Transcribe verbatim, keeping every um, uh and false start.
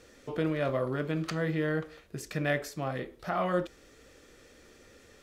Open, we have our ribbon right here. This connects my power.